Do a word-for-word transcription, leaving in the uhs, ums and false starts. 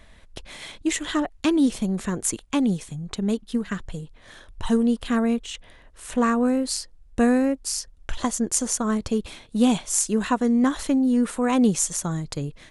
You shall have anything, Fancy, anything to make you happy. Pony carriage, flowers, birds, pleasant society. Yes, you have enough in you for any society.